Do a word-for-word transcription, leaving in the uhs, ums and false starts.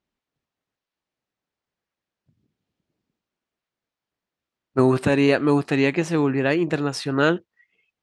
Me gustaría, me gustaría que se volviera internacional